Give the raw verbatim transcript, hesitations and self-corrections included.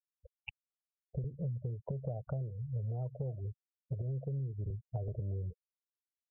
Kuri omu kwezi kwa kane omwaka ogu ogw'enkumi ibiri abiri n'emwe.